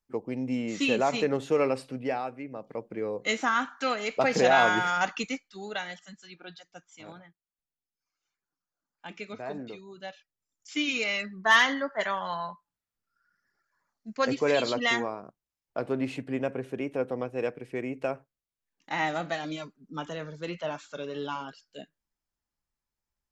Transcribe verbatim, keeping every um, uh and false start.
quindi Sì, cioè, l'arte sì, non solo la studiavi, ma proprio esatto, e la poi creavi. c'era architettura nel senso di Eh, progettazione, anche col bello. computer. Sì, è bello, però un po' E qual era la difficile. tua, la tua disciplina preferita, la tua materia preferita? Eh, vabbè, la mia materia preferita è la storia dell'arte.